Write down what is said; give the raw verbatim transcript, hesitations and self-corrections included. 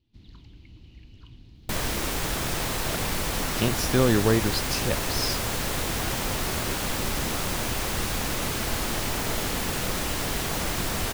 Can't steal your waiter's tips.